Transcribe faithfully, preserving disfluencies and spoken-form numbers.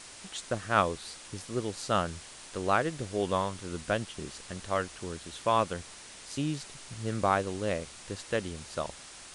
reached the house, his little son, delighted to hold on to the benches and totter towards his father, seized him by the leg to steady himself.